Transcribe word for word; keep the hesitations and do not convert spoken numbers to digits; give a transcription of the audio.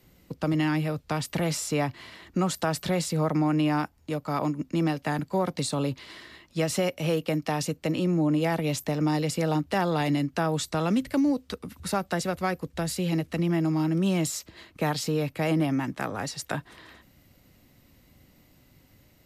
Kuluttaminen aiheuttaa stressiä, nostaa stressihormonia, joka on nimeltään kortisoli, ja se heikentää sitten immuunijärjestelmää, eli siellä on tällainen taustalla. Mitkä muut saattaisivat vaikuttaa siihen, että nimenomaan mies kärsii ehkä enemmän tällaisesta?